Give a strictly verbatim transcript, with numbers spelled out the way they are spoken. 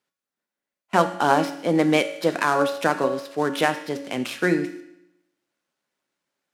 Help us in the midst of our struggles for justice and truth.